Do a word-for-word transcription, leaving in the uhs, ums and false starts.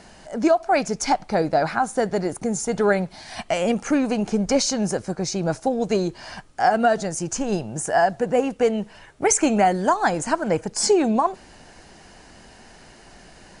The operator TEPCO, though, has said that it's considering improving conditions at Fukushima for the emergency teams, uh, but they've been risking their lives, haven't they, for two months?